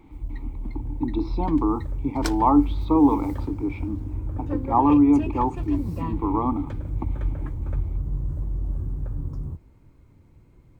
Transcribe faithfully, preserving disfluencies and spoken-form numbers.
In December, he had a large solo exhibition at the Galleria Gelfi in Verona.